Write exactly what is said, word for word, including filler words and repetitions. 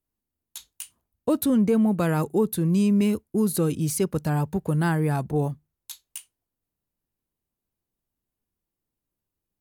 Otu nde mụbara otu n'ime ụzọ ise pụtara puku narị abụọ.